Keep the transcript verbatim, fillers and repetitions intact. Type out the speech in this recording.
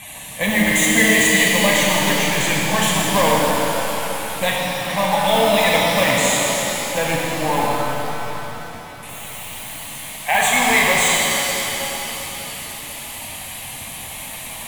and you experience the intellectual richness and personal growth that come only in a place that is the world. As you leave us,